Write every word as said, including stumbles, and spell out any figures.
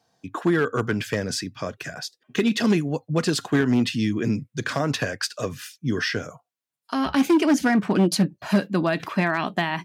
a queer urban fantasy podcast. Can you tell me what, what does queer mean to you in the context of your show? Uh, I think it was very important to put the word queer out there